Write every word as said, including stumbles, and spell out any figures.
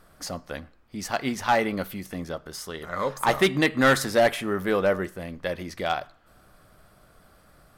something. He's he's hiding a few things up his sleeve. I hope so. I think Nick Nurse has actually revealed everything that he's got.